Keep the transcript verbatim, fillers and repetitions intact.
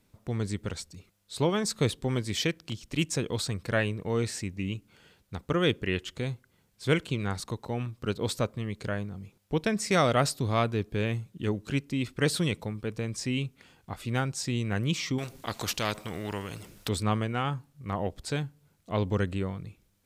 pomedzi prsty. Slovensko je spomedzi všetkých tridsaťosem krajín ó e cé dé na prvej priečke s veľkým náskokom pred ostatnými krajinami. Potenciál rastu há dé pé je ukrytý v presune kompetencií a financií na nižšiu ako štátnu úroveň. To znamená na obce alebo regióny.